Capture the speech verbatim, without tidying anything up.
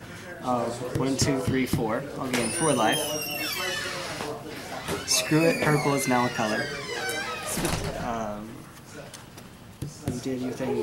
Uh, one, two, three, four. I'll gain four life. Screw it, purple is now a color. Um, you did your thing.